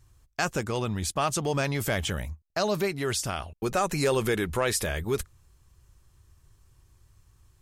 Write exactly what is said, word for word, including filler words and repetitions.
Ethical and responsible manufacturing. Elevate your style without the elevated price tag with